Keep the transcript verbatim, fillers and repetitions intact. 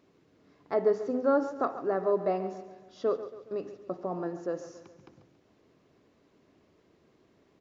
at the single stock level banks showed mixed performances